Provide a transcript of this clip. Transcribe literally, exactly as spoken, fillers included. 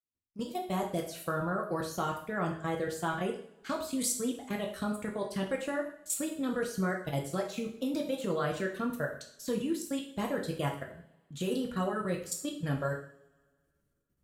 Need a bed that's firmer or softer on either side? Helps you sleep at a comfortable temperature? Sleep Number smart beds let you individualize your comfort, so you sleep better together. J D Power rates Sleep Number